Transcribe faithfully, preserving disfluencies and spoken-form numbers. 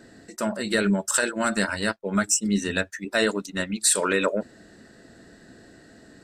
étant également très loin derrière pour maximiser l'appui aérodynamique sur l'aileron.